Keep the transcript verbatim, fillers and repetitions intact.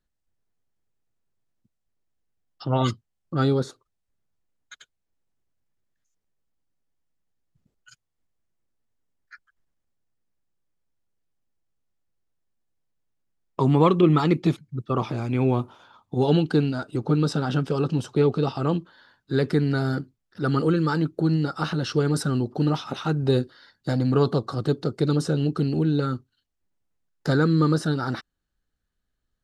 اه. ايوه. هما برضو المعاني بتفرق بصراحة، يعني هو هو ممكن يكون مثلا عشان في آلات موسيقية وكده حرام، لكن آه، لما نقول المعاني تكون أحلى شوية مثلا، وتكون رايحة لحد يعني مراتك خطيبتك كده مثلا، ممكن نقول آه، كلام مثلا عن